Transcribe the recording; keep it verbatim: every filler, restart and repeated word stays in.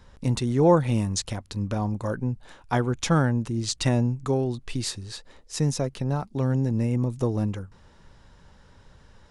Into your hands, Captain Baumgarten, I return these ten gold pieces, since I cannot learn the name of the lender.